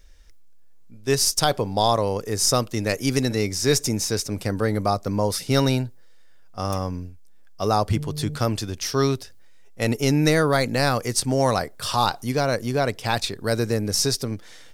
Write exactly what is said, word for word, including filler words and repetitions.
this type of model is something that even in the existing system can bring about the most healing, um, allow people mm-hmm. to come to the truth. And in there right now, it's more like caught. You gotta, you gotta catch it rather than the system.